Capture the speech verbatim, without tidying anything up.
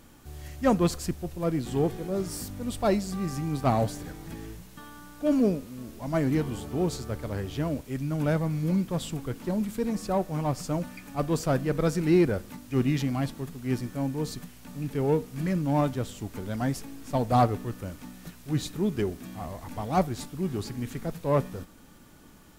E é um doce que se popularizou pelas, pelos países vizinhos da Áustria. Como a maioria dos doces daquela região, ele não leva muito açúcar, que é um diferencial com relação à doçaria brasileira, de origem mais portuguesa. Então é um doce com um teor menor de açúcar, ele é mais saudável, portanto. O strudel, a, a palavra strudel significa torta.